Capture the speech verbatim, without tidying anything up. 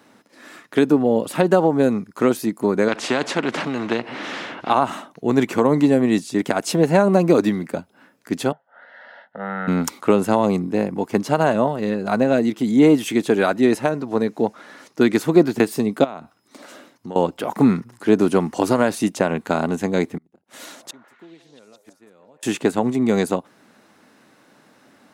그래도 뭐 살다 보면 그럴 수 있고 내가 지하철을 탔는데 아 오늘이 결혼기념일이지 이렇게 아침에 생각난 게 어딥니까? 그렇죠? 음, 그런 상황인데 뭐 괜찮아요. 예, 아내가 이렇게 이해해 주시겠죠. 라디오에 사연도 보냈고 또 이렇게 소개도 됐으니까 뭐 조금 그래도 좀 벗어날 수 있지 않을까 하는 생각이 듭니다. 지금 듣고 계시면 연락 주세요. 주식회사 홍진경에서